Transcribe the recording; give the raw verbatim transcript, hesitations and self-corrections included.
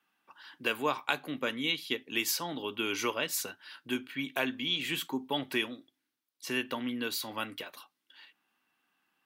d'avoir accompagné les cendres de Jaurès depuis Albi jusqu'au Panthéon. C'était en mille neuf cent vingt-quatre.